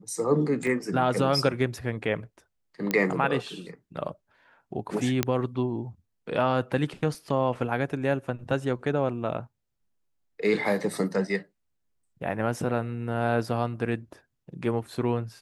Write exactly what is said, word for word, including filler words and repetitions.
بس هانجر جيمز كان لا، ذا جامد هانجر الصراحة. جيمز كان جامد. كان جامد، اه كان معلش. جامد. اه. وفي وفي برضو. اه، انت ليك يا اسطى في الحاجات اللي هي الفانتازيا وكده ولا؟ ايه الحياة الفانتازيا؟ يعني مثلا ذا هاندرد، جيم اوف ثرونز.